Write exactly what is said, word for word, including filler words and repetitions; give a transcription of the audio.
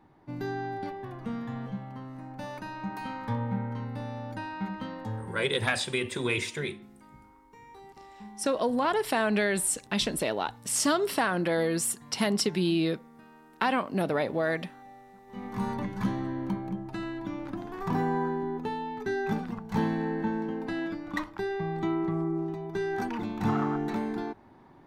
Right? It has to be a two-way street. So a lot of founders, I shouldn't say a lot, some founders tend to be, I don't know the right word.